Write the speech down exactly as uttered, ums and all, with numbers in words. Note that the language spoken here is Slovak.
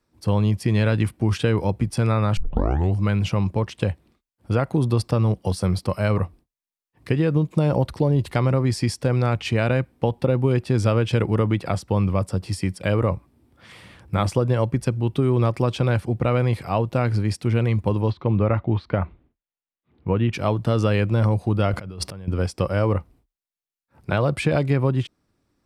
Colníci neradi vpúšťajú opice na našu v menšom počte. Za kus dostanú osemsto eur. Keď je nutné odkloniť kamerový systém na čiare, potrebujete za večer urobiť aspoň dvadsaťtisíc eur. Následne opice putujú natlačené v upravených autách s vystúženým podvozkom do Rakúska. Vodič auta za jedného chudáka dostane dvesto eur. Najlepšie, ak je vodič